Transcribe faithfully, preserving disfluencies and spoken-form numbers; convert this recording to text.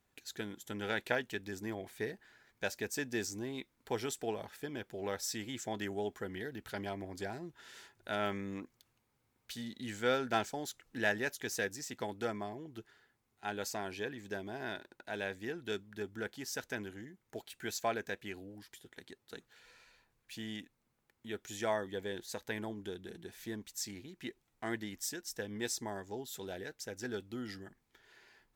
c'est une, c'est une requête que Disney ont fait. Parce que, tu sais, Disney, pas juste pour leurs films, mais pour leurs séries, ils font des world premières, des premières mondiales. Euh, Puis ils veulent, dans le fond, la lettre, ce que ça dit, c'est qu'on demande à Los Angeles, évidemment, à la ville, de, de bloquer certaines rues pour qu'ils puissent faire le tapis rouge, puis tout le kit, t'sais. Puis il y a plusieurs, il y avait un certain nombre de, de, de films puis de séries, puis un des titres, c'était Miss Marvel sur la lettre, puis ça disait le deux juin.